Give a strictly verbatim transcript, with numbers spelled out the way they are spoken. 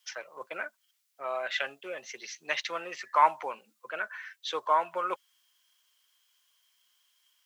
సరే ఓకేనా. Shunt and series. Next one is compound ఓకేనా. సో కాంపౌండ్ లో